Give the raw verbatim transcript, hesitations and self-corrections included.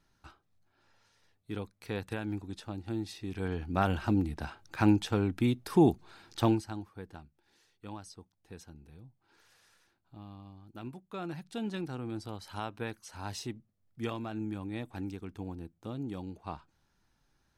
이렇게 대한민국이 처한 현실을 말합니다. 강철비 투 정상회담 영화 속 대사인데요. 어, 남북 간의 핵전쟁 다루면서 사백사십여만 명의 관객을 동원했던 영화